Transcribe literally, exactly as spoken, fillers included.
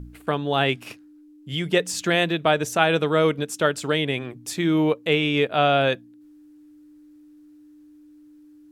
from like you get stranded by the side of the road and it starts raining to a uh